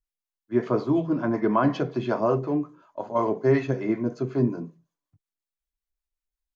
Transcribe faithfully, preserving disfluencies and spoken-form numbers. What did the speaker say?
Wir versuchen, eine gemeinschaftliche Haltung auf europäischer Ebene zu finden.